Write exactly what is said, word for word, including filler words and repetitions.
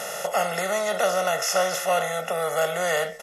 I'm leaving it as an exercise for you to evaluate